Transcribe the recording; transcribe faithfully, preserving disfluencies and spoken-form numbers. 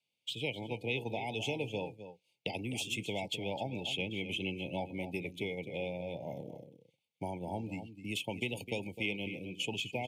Ze zeggen, dat regelde A D O zelf wel. Ja, nu is de situatie wel anders. Hè. Nu hebben ze een, een algemeen directeur, uh, Mohammed Hamdi. Die is gewoon binnengekomen via een, een sollicitatie.